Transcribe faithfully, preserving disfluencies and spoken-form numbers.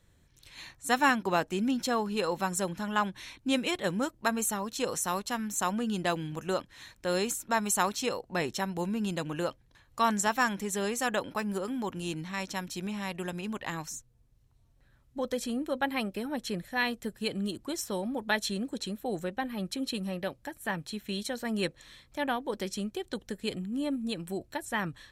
Giá vàng của Bảo Tín Minh Châu hiệu vàng rồng Thăng Long niêm yết ở mức ba mươi sáu triệu sáu trăm sáu mươi nghìn đồng một lượng tới ba mươi sáu triệu bảy trăm bốn mươi nghìn đồng một lượng. Còn giá vàng thế giới dao động quanh ngưỡng một nghìn hai trăm chín mươi hai đô la Mỹ một ounce. Bộ Tài chính vừa ban hành kế hoạch triển khai thực hiện nghị quyết số một trăm ba mươi chín của Chính phủ với ban hành chương trình hành động cắt giảm chi phí cho doanh nghiệp. Theo đó, Bộ Tài chính tiếp tục thực hiện nghiêm nhiệm vụ cắt giảm,